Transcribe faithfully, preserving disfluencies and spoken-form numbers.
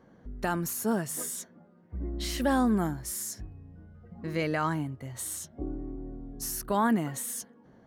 Tamsus, švelnus, viliojantis, skonis,